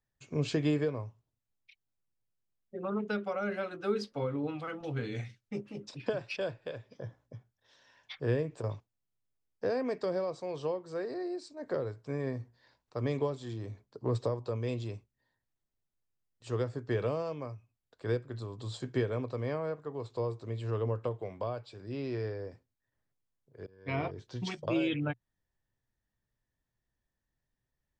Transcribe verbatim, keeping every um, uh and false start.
Não cheguei a ver, não. Segunda temporada já lhe deu spoiler, o homem vai morrer. É, então. É, mas então, em relação aos jogos aí, é isso, né, cara? Tem- Também gosto de. Gostava também de jogar fliperama. Aquela época do- dos fliperama também é uma época gostosa também de jogar Mortal Kombat ali, é, É, é, Street muito dinheiro, né? Fighter.